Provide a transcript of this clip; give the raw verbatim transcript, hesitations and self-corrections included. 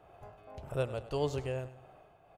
And then my doors again.